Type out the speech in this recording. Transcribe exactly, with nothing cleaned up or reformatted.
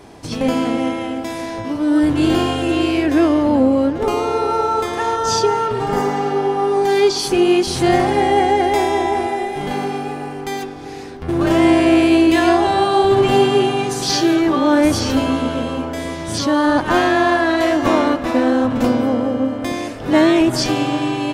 天无你如落，切莫牺牲，唯有你是我心所爱，我渴慕来敬。